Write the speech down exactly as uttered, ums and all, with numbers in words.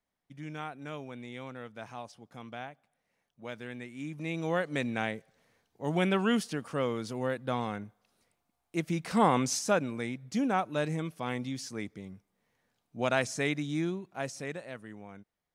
You do not know when the owner of the house will come back, whether in the evening or at midnight, or when the rooster crows or at dawn. If he comes suddenly, do not let him find you sleeping. What I say to you, I say to everyone,